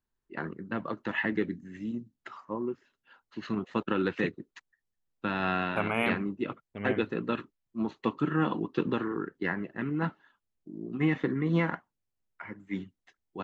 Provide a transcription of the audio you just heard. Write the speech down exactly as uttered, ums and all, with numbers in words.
يعني الدهب أكتر حاجة بتزيد خالص، خصوصا الفترة اللي فاتت. ف تمام. يعني دي أكتر حاجة تمام. تقدر مستقرة وتقدر يعني آمنة، ومية في المية هتزيد